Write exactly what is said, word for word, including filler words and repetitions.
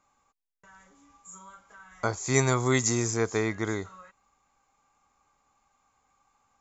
афина выйди из этой игры